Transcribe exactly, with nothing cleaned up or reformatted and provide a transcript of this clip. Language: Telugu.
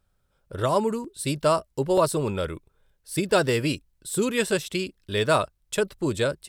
రాముడు, సీత ఉపవాసం ఉన్నారు, సీతాదేవి సూర్య షష్ఠి లేదా ఛత్ పూజ